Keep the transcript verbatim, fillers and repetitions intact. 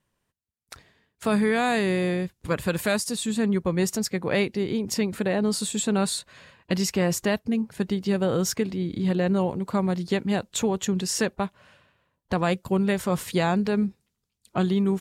For at høre, øh, for det første synes han jo, at borgmesteren skal gå af. Det er en ting. For det andet, så synes han også, at de skal have erstatning, fordi de har været adskilt i, i halvandet år. Nu kommer de hjem her toogtyvende december. Der var ikke grundlag for at fjerne dem, og lige nu